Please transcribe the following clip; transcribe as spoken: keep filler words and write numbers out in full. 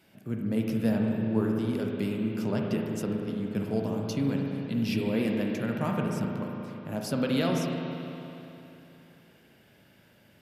It would make them worthy of being collected and something that you can hold on to and enjoy and then turn a profit at some point and have somebody else